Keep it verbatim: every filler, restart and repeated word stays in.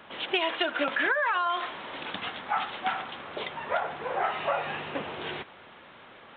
That's a good girl.